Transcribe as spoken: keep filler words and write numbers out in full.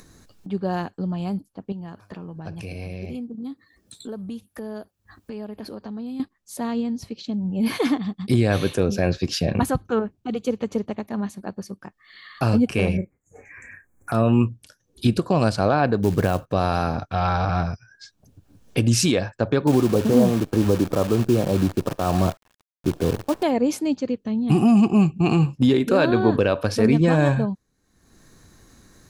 juga lumayan, tapi nggak terlalu banyak Oke. gitu. Jadi intinya lebih ke prioritas utamanya ya science fiction gitu. Iya, betul, Gitu. science fiction. Masuk tuh, ada cerita-cerita kakak masuk, aku suka. Lanjut Oke. lanjut. Em, itu kalau nggak salah ada beberapa uh, edisi ya, tapi aku baru baca Mm-mm. yang di Pribadi Problem tuh yang edisi pertama gitu. Oh series nih ceritanya. Mm-mm, mm-mm, mm-mm. Dia itu ada Wah, beberapa banyak banget serinya. dong.